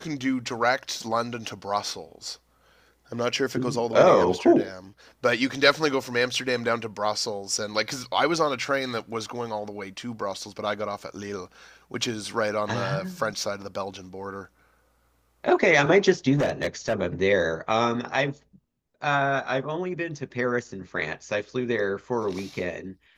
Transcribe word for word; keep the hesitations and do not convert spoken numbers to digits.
can do direct London to Brussels. I'm not sure if it goes all the way oh, to Amsterdam, cool. but you can definitely go from Amsterdam down to Brussels. And like, cause I was on a train that was going all the way to Brussels, but I got off at Lille, which is right on the um, French side of the Belgian border. Okay, I might just do that next time I'm there. Um, I've uh, I've only been to Paris in France. I flew there for a weekend.